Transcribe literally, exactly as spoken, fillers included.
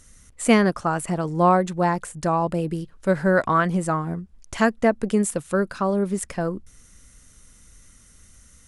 Santa Claus had a large wax doll baby for her on his arm, tucked up against the fur collar of his coat.